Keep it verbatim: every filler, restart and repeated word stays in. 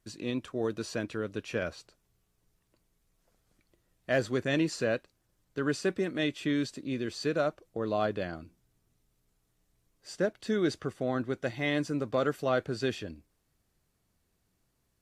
in toward the center of the chest. As with any set, the recipient may choose to either sit up or lie down. Step two is performed with the hands in the butterfly position.